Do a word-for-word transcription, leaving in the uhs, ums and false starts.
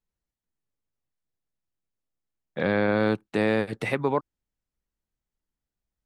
أه ت- تحب برضه